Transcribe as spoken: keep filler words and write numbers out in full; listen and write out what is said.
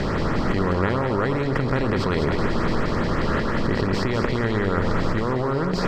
You are now writing competitively. You can see up here your, your words.